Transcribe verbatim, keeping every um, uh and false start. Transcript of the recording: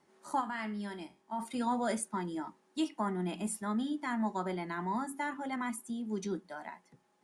خاورمیانه، آفریقا و اسپانیا یک قانون اسلامی در مقابل نماز در حال مستی وجود دارد.